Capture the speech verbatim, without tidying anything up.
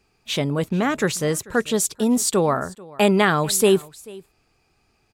with mattresses purchased in-store. And now save